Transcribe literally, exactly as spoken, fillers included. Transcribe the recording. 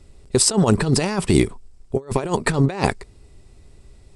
if someone comes after you, or if I don't come back.